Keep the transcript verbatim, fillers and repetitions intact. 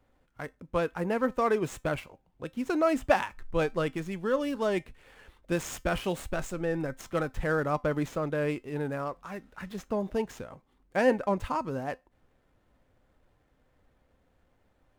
I but I never thought he was special. Like, he's a nice back, but, like, is he really, like, this special specimen that's going to tear it up every Sunday in and out? I, I just don't think so. And on top of that,